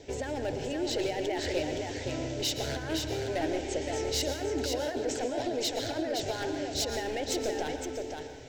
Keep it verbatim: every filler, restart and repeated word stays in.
זר המדהים של יד לאחים. משפחה מאמצת. שירן מתגוררת בסמוך למשפחה מלווה שמאמצת אותה.